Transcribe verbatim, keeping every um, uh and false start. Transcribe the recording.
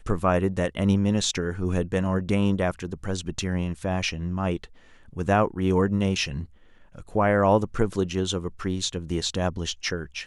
provided that any minister who had been ordained after the Presbyterian fashion might, without reordination, acquire all the privileges of a priest of the established church.